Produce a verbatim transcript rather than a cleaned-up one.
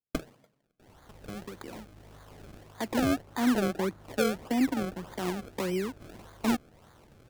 Video. At least I'm going to put two centimeter sound for you.